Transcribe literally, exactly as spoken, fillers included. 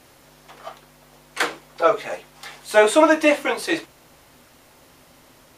Okay, so some of the differences